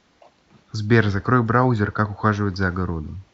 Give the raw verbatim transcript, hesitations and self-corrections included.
сбер закрой браузер как ухаживать за огородом